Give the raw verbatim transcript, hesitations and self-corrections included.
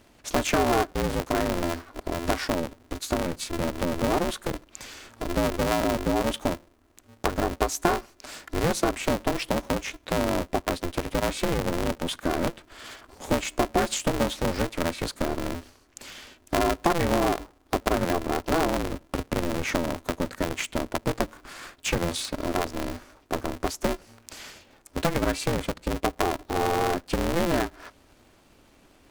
Сначала из Украины пошел представлять себя до белорусской, до белорусского програмпоста, где сообщил о том, что он хочет попасть на территорию России, его не пускают, хочет попасть, чтобы служить в российской армии. Там его отправили обратно, он предпринял еще какое-то количество попыток через разные програмпосты. В итоге в Россию все-таки не попал. Тем не менее,